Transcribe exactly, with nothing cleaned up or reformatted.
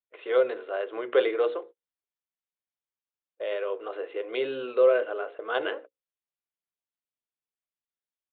acciones, o sea, es muy peligroso. Pero, no sé, cien mil dólares a la semana.